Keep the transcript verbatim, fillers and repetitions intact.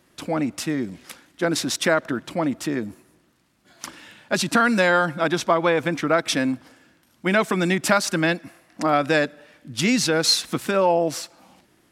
twenty-two. Genesis chapter twenty-two. As you turn there, uh, just by way of introduction, we know from the New Testament uh, that Jesus fulfills